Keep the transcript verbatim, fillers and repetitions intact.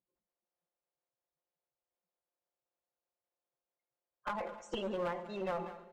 Ay, sí, me imagino.